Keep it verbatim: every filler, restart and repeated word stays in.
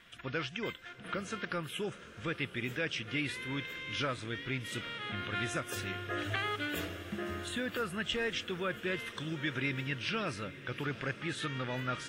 подождет. В конце-то концов, в этой передаче действует джазовый принцип импровизации. Все это означает, что вы опять в клубе времени джаза, который прописан на волнах